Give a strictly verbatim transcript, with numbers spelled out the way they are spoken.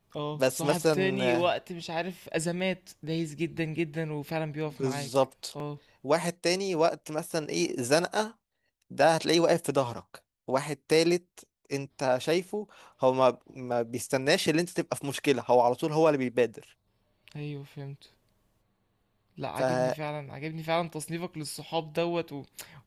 اه بس صاحب تاني مثلا وقت مش عارف ازمات دايس جدا جدا وفعلا بيقف معاك. بالظبط. اه. واحد تاني وقت مثلا ايه زنقة، ده هتلاقيه واقف في ظهرك. واحد تالت انت شايفه هو ما, ما بيستناش اللي انت تبقى في مشكلة، هو على طول هو اللي بيبادر. ايوه فهمت. لا عاجبني فعلا، عاجبني فعلا تصنيفك للصحاب دوت و...